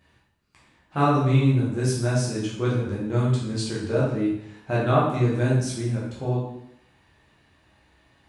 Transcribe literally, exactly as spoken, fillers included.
How the meaning of this message would have been known to Mister Dudley had not the events we have told